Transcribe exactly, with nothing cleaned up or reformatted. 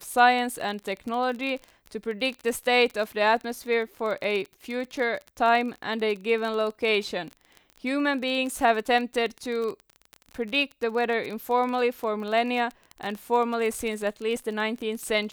science and technology to predict the state of the atmosphere for a future time and a given location. Human beings have attempted to predict the weather informally for millennia and formally since at least the nineteenth century.